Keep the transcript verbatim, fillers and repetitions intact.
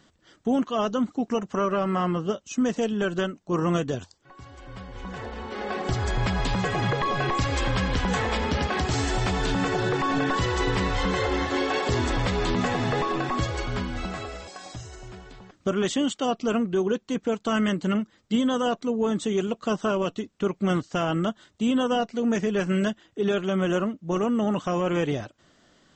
Bugünkü Adam Hukuklar programmamyzda şu meselelerden gurrun ederiz. Birleşen Ştatlaryň Döwlet Departamentiniň din azatlygy boýunça ýyllyk kasabaty Türkmenistanyna din azatlygy meselesinde ilerlemelerin bolanlygyny habar berýär.